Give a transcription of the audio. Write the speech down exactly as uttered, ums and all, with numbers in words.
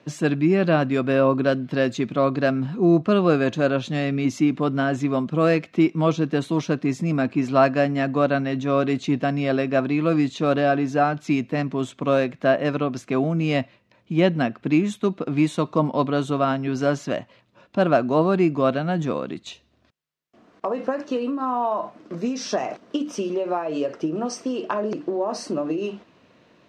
Srbije, Radio Beograd, treći program. U prvoj večerašnjoj emisiji pod nazivom Projekti možete slušati snimak izlaganja Gorane Đorić i Danijele Gavrilović o realizaciji Tempus projekta Evropske unije Jednak pristup visokom obrazovanju za sve. Prva govori Gorana Đorić. Ovaj projekt je imao više i ciljeva i aktivnosti, ali u osnovi